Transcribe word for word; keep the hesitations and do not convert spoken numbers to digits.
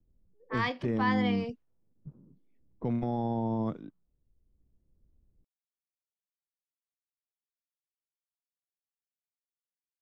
Ay, qué Este, mm, padre. como